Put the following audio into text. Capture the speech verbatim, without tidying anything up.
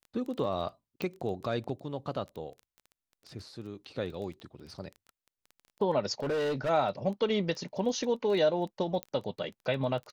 ということは、結構外国の方と接する機会が多いということですかね。そうなんです。これが、本当に別にこの仕事をやろうと思ったことは一回もなく